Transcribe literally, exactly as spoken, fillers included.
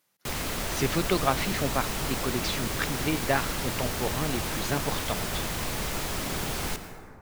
Ces photographies font partie des collections privées d'art contemporain les plus importantes.